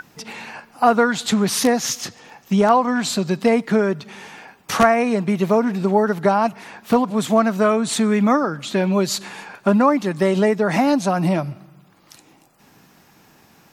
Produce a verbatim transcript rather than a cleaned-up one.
others to assist the elders so that they could pray and be devoted to the Word of God. Philip was one of those who emerged and was anointed. They laid their hands on him.